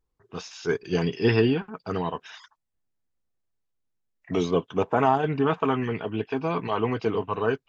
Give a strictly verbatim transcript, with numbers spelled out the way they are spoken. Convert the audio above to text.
بس يعني ايه هي انا ما اعرفش. بالظبط، بس انا عندي مثلا من قبل كده معلومه الاوفر رايت